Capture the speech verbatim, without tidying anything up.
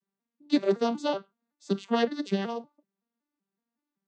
Give it a thumbs up, subscribe to the channel,